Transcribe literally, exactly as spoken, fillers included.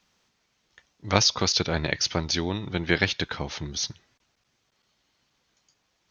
Was kostet eine Expansion, wenn wir Rechte kaufen müssen?